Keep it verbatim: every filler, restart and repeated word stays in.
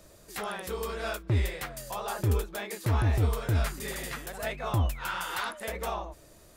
Swing, do it up there. All I do is bang and swing. Do it up there. Now take off. Uh, take off.